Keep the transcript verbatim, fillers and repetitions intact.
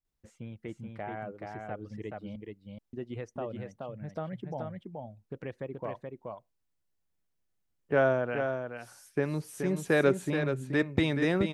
assim, feito em casa, você sabe os ingredientes. Comida de restaurante. Restaurante, restaurante bom. Restaurante bom. Você prefere qual? Prefere qual? Cara, Cara, sendo sincero, sincero assim, assim, dependendo, dependendo